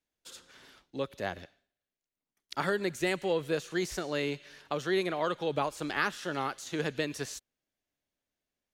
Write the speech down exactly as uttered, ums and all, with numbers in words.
looked at it. I heard an example of this recently. I was reading an article about some astronauts who had been to